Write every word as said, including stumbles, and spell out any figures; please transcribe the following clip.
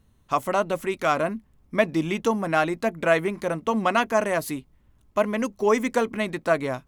ਹਫੜਾ ਦਫੜੀ ਕਾਰਨ ਮੈਂ ਦਿੱਲੀ ਤੋਂ ਮਨਾਲੀ ਤੱਕ ਡਰਾਈਵਿੰਗ ਕਰਨ ਤੋਂ ਮਨ੍ਹਾ ਕਰ ਰਿਹਾ ਸੀ ਪਰ ਮੈਨੂੰ ਕੋਈ ਵਿਕਲਪ ਨਹੀਂ ਦਿੱਤਾ ਗਿਆ